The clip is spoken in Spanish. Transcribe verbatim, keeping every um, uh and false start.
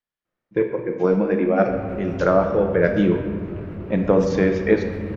porque podemos derivar el trabajo operativo. Entonces, es